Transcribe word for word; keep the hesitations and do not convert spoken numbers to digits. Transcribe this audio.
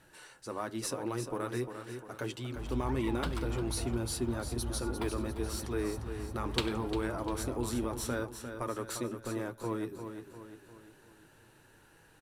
Zavádí se online porady a každý to máme jinak, takže musíme si nějakým způsobem uvědomit, jestli nám to vyhovuje a vlastně ozývat se paradoxně úplně jako